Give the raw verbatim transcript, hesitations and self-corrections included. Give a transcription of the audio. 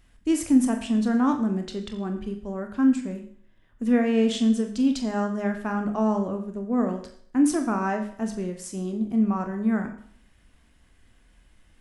These conceptions are not limited to one people or country. With variations of detail, they are found all over the world and survive, as we have seen, in modern Europe.